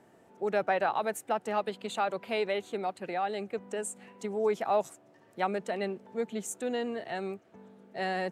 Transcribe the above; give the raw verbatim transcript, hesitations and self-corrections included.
Oder bei der Arbeitsplatte habe ich geschaut, okay, welche Materialien gibt es, die wo ich auch ja, mit einem möglichst dünnen ähm, äh,